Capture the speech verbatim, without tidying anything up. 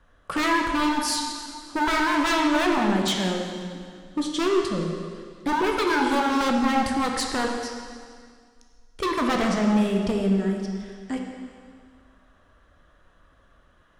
Crown Prince, whom I know very well, my child, was gentle, and nothing of him led one to expect. Think of it as I may, day and night, I